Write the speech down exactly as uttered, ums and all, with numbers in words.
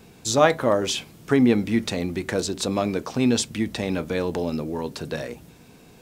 Zycar's premium butane because it's among the cleanest butane available in the world today.